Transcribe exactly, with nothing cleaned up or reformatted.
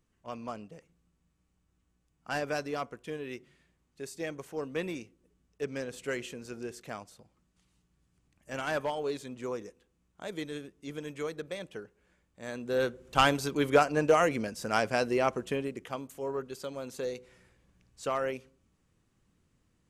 on Monday. I have had the opportunity to stand before many administrations of this council, and I have always enjoyed it. I've even enjoyed the banter and the times that we've gotten into arguments, and I've had the opportunity to come forward to someone and say, sorry,